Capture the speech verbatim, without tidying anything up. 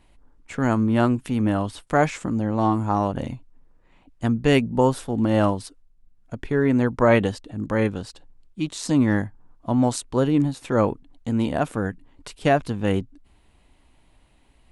trim young females fresh from their long holiday, and big, boastful males appearing their brightest and bravest, each singer almost splitting his throat in the effort to captivate